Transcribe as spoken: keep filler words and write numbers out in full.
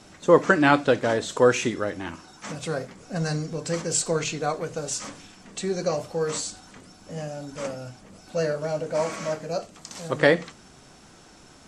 So we're printing out the guy's score sheet right now. That's right. And then we'll take this score sheet out with us to the golf course and uh, play a round of golf, mark it up. Okay.